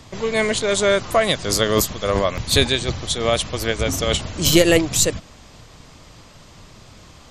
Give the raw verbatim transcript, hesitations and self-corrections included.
Ogólnie myślę, że fajnie to jest zagospodarowane. Siedzieć, odpoczywać, pozwiedzać coś. Zieleń, przepiękna.